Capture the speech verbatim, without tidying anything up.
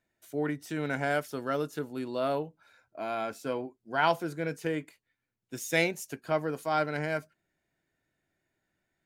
forty-two and a half, so relatively low. Uh, so Ralph is going to take the Saints to cover the five and a half.